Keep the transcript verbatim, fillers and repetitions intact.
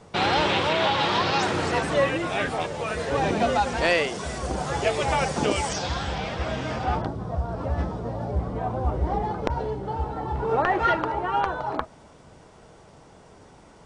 Hey. Ouais, c'est le meilleur.